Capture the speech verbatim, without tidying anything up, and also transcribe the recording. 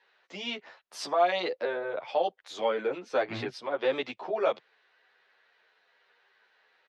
Die zwei, äh, Hauptsäulen, sage ich Mhm. jetzt mal, wäre mir die Cola